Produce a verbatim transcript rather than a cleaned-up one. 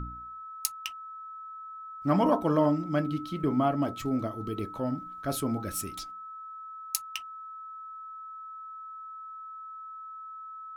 Ng'ama orwako long' man gi kido mar machunga obedo e kom ka somo gaset.